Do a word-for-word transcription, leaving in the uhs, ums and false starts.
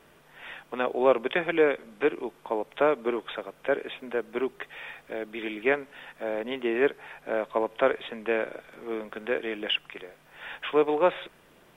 Мына улар бөтәһеле бер үк калыпта, бер үк сәгатьләр эчендә, бер үк бирелгән ниндидер калыптар эчендә бүгенге көндә реалләшеп килә. Шулай булгас,